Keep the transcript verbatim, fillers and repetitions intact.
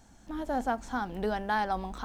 น่าจะสักสามเดือนได้แล้วมั้งคะ